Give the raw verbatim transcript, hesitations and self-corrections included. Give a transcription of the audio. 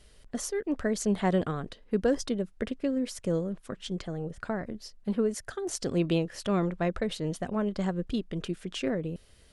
A certain person had an aunt who boasted of particular skill in fortune-telling with cards, and who was constantly being stormed by persons that wanted to have a peep into futurity.